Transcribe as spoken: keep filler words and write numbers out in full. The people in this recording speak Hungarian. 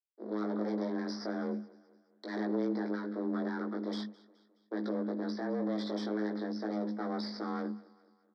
valamikor idén lesz eredmény, tehát látunk majd árakat is, meg tudunk kötni a szerződést, és a menetrend szerint tavasszal